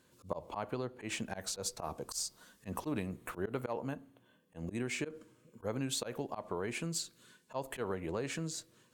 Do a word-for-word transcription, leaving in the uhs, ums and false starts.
about popular patient access topics, including career development and leadership, revenue cycle operations, healthcare regulations,